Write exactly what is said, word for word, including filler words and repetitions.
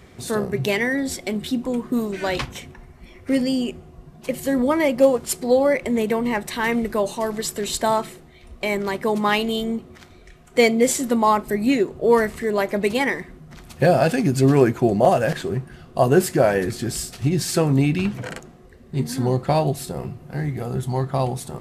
for so. beginners and people who like really, if they want to go explore and they don't have time to go harvest their stuff and like go mining, then this is the mod for you. Or if you're like a beginner. Yeah, I think it's a really cool mod actually. Oh, this guy is just, he is so needy. Needs some more cobblestone. There you go, there's more cobblestone.